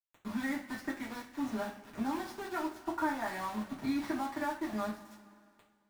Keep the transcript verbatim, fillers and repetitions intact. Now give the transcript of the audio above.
Gdy perspektywy puzzle, no myślę, że uspokajają i chyba kreatywność